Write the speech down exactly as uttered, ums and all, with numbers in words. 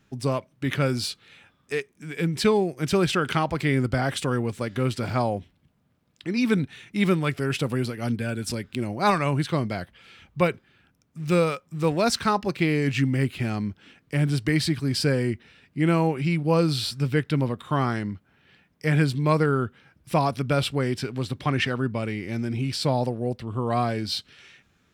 holds up because it, until until they started complicating the backstory with like goes to hell, and even even like their stuff where he was like undead, it's like, you know, I don't know, he's coming back. But the the less complicated you make him and just basically say, you know, he was the victim of a crime and his mother thought the best way to was to punish everybody, and then he saw the world through her eyes.